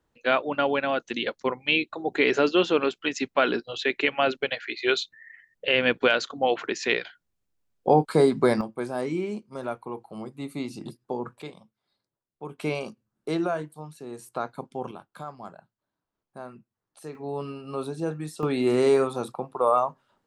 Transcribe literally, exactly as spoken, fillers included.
tenga una buena batería. Por mí, como que esas dos son los principales. No sé qué más beneficios eh, me puedas como ofrecer. Ok, bueno, pues ahí me la colocó muy difícil. ¿Por qué? Porque el iPhone se destaca por la cámara. O sea, según, no sé si has visto videos, has comprobado,